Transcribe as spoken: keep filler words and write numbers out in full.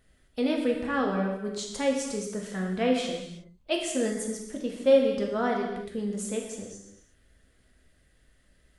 In every power of which taste is the foundation, excellence is pretty fairly divided between the sexes.